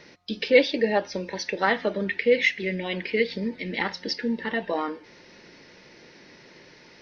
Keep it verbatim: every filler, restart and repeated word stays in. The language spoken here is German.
Die Kirche gehört zum Pastoralverbund Kirchspiel Neuenkirchen im Erzbistum Paderborn.